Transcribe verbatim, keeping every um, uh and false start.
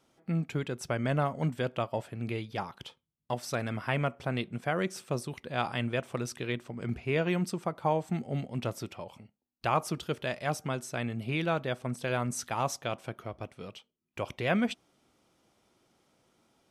tötet zwei Männer und wird daraufhin gejagt. Auf seinem Heimatplaneten Ferrix versucht er, ein wertvolles Gerät vom Imperium zu verkaufen, um unterzutauchen. Dazu trifft er erstmals seinen Hehler, der von Stellan Skarsgård verkörpert wird. Doch der möchte